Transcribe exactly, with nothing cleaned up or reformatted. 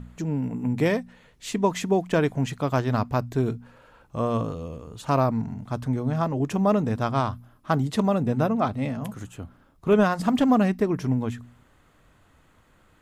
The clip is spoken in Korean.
주는 게 십억, 십오억짜리 공시가 가진 아파트 어 사람 같은 경우에 한 오천만 원 내다가 한 이천만 원 낸다는 거 아니에요? 그렇죠. 그러면 한 삼천만 원 혜택을 주는 것이고